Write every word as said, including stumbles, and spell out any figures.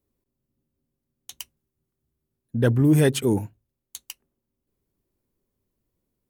W H O